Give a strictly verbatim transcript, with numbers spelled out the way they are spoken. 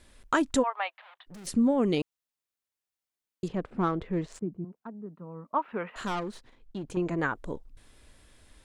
I tore my coat this morning. He had found her sitting at the door of her house eating an apple.